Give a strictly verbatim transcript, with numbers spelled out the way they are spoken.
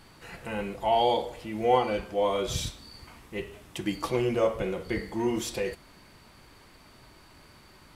And all he wanted was it to be cleaned up and the big grooves taken.